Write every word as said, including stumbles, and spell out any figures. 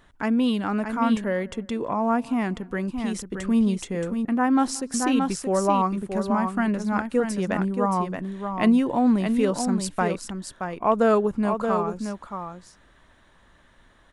I mean, on the I contrary, mean, to do all I can to bring can peace to bring between peace you two, between and I must succeed I must before succeed long, before because long, my friend is not guilty, of, not any guilty of any wrong, and you only, and feel, you some only spite, feel some spite, although with no, although cause. With no cause.